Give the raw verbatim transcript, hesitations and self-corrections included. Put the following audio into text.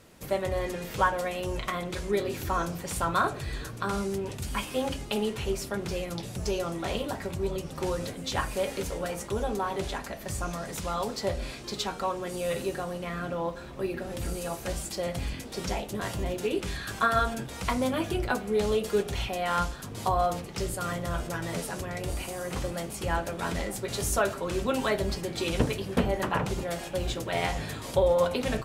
Feminine and flattering and really fun for summer. Um, I think any piece from Dion, Dion Lee, like a really good jacket is always good, a lighter jacket for summer as well to, to chuck on when you're, you're going out or, or you're going from the office to, to date night maybe. Um, and then I think a really good pair of designer runners. I'm wearing a pair of Balenciaga runners, which is so cool. You wouldn't wear them to the gym, but you can pair them back with your athleisure wear or even a